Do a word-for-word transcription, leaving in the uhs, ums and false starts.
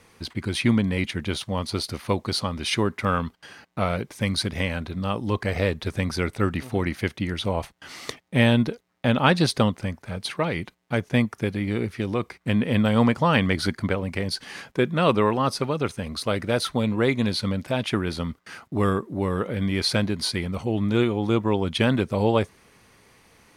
is because human nature just wants us to focus on the short-term uh, things at hand and not look ahead to things that are thirty, forty, fifty years off. And and I just don't think that's right. I think that if you look, and, and Naomi Klein makes a compelling case, that no, there were lots of other things. Like that's when Reaganism and Thatcherism were, were in the ascendancy, and the whole neoliberal agenda, the whole